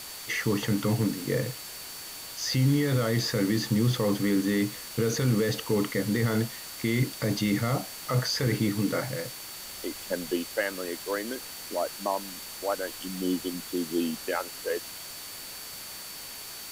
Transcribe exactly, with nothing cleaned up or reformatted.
ਸ਼ੋਸ਼ਣ ਤੋਂ ਹੁੰਦੀ ਹੈ। Senior right service new south Wales ਦੇ ਰਸਲ ਵੈਸਟਕੋਟ ਕਹਿੰਦੇ ਹਨ ਕਿ ਅਜਿਹਾ ਅਕਸਰ ਹੀ ਹੁੰਦਾ ਹੈ। It can be family agreements like, Mum, why don't you move into the downstairs